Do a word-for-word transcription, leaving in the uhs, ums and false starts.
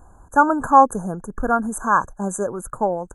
Someone called to him to put on his hat, as it was cold.